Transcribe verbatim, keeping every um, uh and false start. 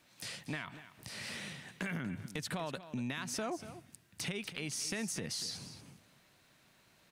Now, it's called NASA Take a Census.